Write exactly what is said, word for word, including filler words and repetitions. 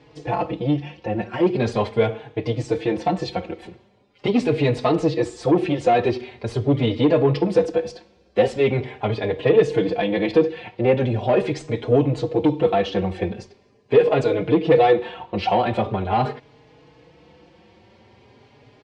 per A P I deine eigene Software mit Digistore vierundzwanzig verknüpfen. Digistore vierundzwanzig ist so vielseitig, dass so gut wie jeder Wunsch umsetzbar ist. Deswegen habe ich eine Playlist für dich eingerichtet, in der du die häufigsten Methoden zur Produktbereitstellung findest. Wirf also einen Blick hier rein und schau einfach mal nach,